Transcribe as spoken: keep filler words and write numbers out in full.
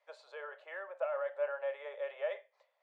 This is Eric here with Iraq Veteran eighty-eight eighty-eight.